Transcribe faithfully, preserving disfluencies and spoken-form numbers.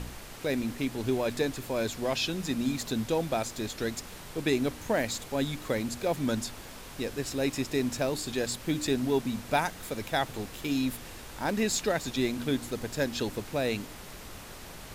claiming people who identify as Russians in the eastern Donbas district were being oppressed by Ukraine's government. Yet this latest intel suggests Putin will be back for the capital Kyiv, and his strategy includes the potential for playing